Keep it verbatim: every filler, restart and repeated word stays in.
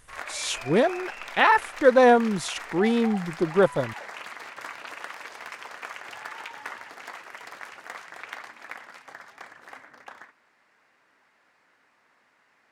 "Swim after them!" screamed the Gryphon.